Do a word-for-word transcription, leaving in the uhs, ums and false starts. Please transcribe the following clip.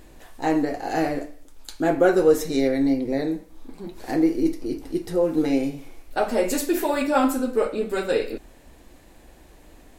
And I, my brother was here in England, mm-hmm. and it, it, it told me... Okay, just before we go on to the bro- your brother...